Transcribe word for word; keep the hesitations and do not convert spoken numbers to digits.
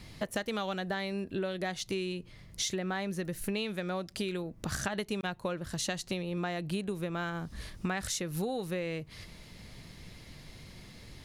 יצאתי מהארון, עדיין לא הרגשתי שלמה עם זה בפנים, ומאוד כאילו פחדתי מהכל, וחששתי ממה יגידו ומה מה יחשבו, ו...